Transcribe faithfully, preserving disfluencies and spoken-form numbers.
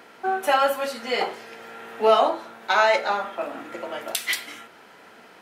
Tell us what you did. Well, I, uh, hold on, I think I might go.